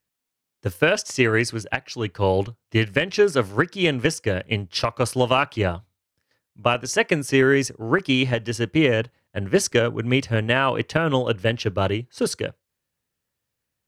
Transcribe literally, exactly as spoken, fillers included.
The first series was actually called The Adventures of Ricky and Visca in Czechoslovakia. By the second series, Ricky had disappeared, and Visca would meet her now eternal adventure buddy, Suska.